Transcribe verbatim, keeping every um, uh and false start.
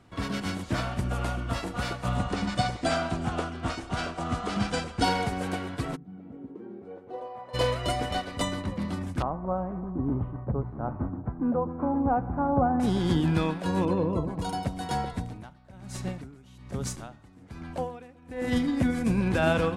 どこがかわいいの泣かせる人さ惚れているんだろう